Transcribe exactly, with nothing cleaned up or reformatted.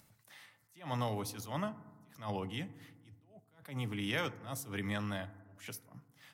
Тема нового сезона — технологии и то, как они влияют на современное общество.